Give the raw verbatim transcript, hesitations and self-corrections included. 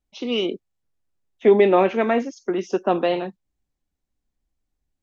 Que filme nórdico é mais explícito também, né?